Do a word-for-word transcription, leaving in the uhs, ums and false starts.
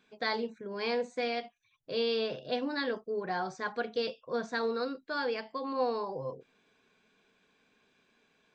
tal influencer. Eh, es una locura, o sea, porque, o sea, uno todavía como